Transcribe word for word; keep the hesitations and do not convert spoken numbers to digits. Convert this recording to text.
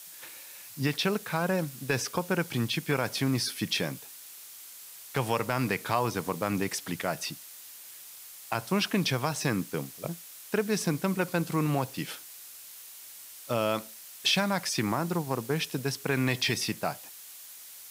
e cel care descoperă principiul rațiunii suficiente. Că vorbeam de cauze, vorbeam de explicații. Atunci când ceva se întâmplă, trebuie să se întâmple pentru un motiv. Uh, și Anaximandru vorbește despre necesitate.